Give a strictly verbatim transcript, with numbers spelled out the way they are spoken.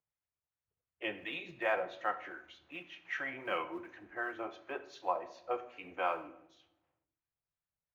In these data structures, each tree node compares a bit slice of key values.